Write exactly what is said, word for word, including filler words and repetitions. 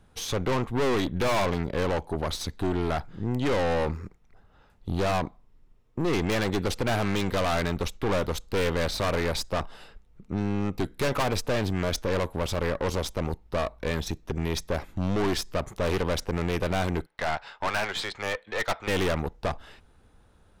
Don't Worry Darling-elokuvassa kyllä, joo. Ja niin, mielenkiintoista nähdä minkälainen tosta tulee tosta T V-sarjasta. Mm, tykkään kahdesta ensimmäisestä elokuvasarjan osasta, mutta en sitten niistä muista, tai hirveästi en ole niitä nähnytkään. Olen nähnyt siis ne ekat neljä, mutta